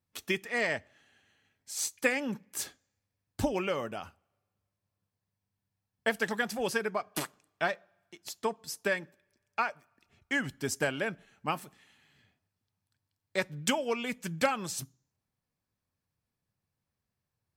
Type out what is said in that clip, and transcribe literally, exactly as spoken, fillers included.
Det är stängt på lördag. Efter klockan två så är det bara... Nej, stopp, stängt. Ah, uteställen. Man f- Ett dåligt dans...